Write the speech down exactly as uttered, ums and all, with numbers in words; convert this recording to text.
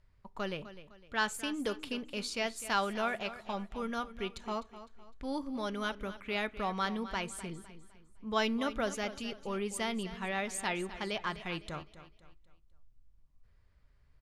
প্ৰাচীন দক্ষিণ এছিয়াত চাউলৰ এক সম্পূৰ্ণ পৃথক পোহ মনোৱা প্ৰক্ৰিয়াৰ প্ৰমাণো পাইছিল, বন্য প্ৰজাতি অ'ৰিজা নিভাৰাৰ চাৰিওফালে আধাৰিত।